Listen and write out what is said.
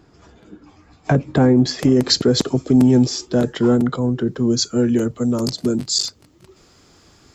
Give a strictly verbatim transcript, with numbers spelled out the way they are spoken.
At times he expressed opinions that ran counter to his earlier pronouncements.